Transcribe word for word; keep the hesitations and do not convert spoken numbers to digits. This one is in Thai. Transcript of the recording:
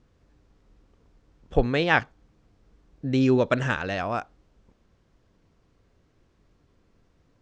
ผมไม่อยากดีลกับปัญหาแล้วอะ